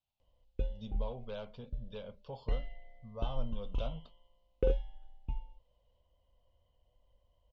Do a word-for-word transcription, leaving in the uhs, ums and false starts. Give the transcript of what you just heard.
Die Bauwerke der Epoche waren nur dank